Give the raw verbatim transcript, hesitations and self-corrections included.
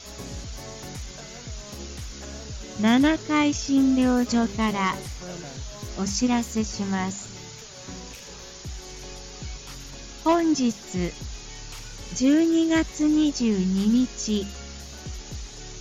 ななかい診療所からお知らせします。本日じゅうにがつにじゅうににち